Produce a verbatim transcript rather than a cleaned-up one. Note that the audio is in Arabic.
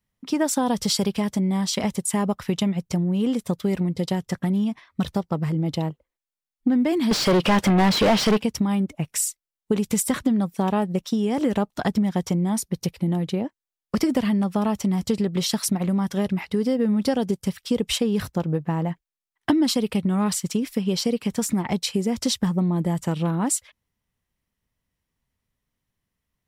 كذا صارت الشركات الناشئة تتسابق في جمع التمويل لتطوير منتجات تقنية مرتبطة بهالمجال. من بين هالشركات الناشئة شركة مايند إكس، واللي تستخدم نظارات ذكية لربط أدمغة الناس بالتكنولوجيا، وتقدر هالنظارات أنها تجلب للشخص معلومات غير محدودة بمجرد التفكير بشيء يخطر بباله. أما شركة نوراسيتي فهي شركة تصنع أجهزة تشبه ضمادات الرأس